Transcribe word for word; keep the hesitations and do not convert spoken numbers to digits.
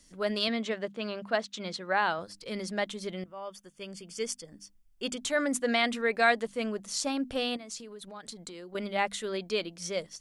When the image of the thing in question is aroused, inasmuch as it involves the thing's existence, it determines the man to regard the thing with the same pain as he was wont to do when it actually did exist.